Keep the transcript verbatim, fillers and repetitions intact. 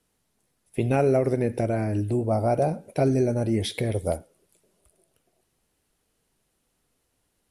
Final-laurdenetara heldu bagara talde lanari esker da.